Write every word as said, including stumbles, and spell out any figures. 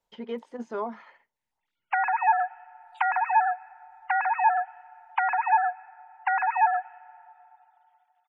Wie geht's dir so?